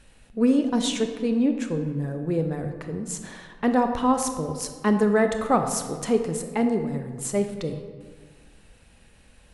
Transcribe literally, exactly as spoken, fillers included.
We are strictly neutral, you know, we Americans, and our passports and the Red Cross will take us anywhere in safety.